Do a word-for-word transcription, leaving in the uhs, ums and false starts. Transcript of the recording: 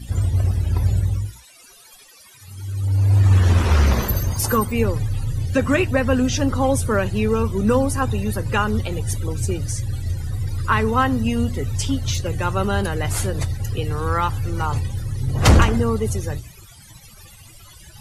Scorpio, the Great Revolution calls for a hero who knows how to use a gun and explosives. I want you to teach the government a lesson in rough love. I know this is a